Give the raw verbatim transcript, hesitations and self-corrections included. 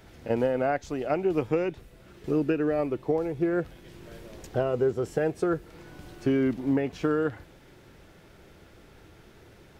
And then actually under the hood, a little bit around the corner here, uh, there's a sensor to make sure